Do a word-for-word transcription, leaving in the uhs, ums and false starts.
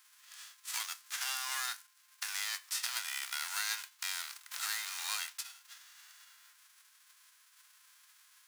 for the power and the activity that red and green light.